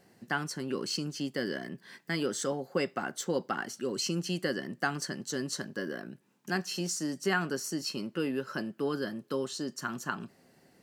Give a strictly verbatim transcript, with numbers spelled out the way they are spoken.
当成有心机的人，那有时候会把错把有心机的人当成真诚的人。那其实这样的事情对于很多人都是常常